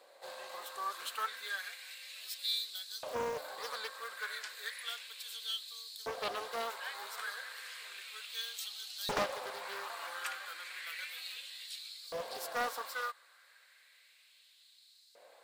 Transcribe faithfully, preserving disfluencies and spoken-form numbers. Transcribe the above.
और store install किया है। इसकी लागत विद लिक्विड करीब एक लाख पच्चीस हज़ार तो टनल का इसमें है, लिक्विड के समेत ढाई लाख के करीब ये टनल की लागत आई है। इसका सबसे